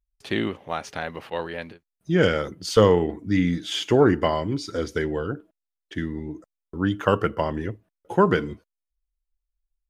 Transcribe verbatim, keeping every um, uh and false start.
too last time before we ended. Yeah, so the story bombs, as they were, to re-carpet bomb you. Corbin,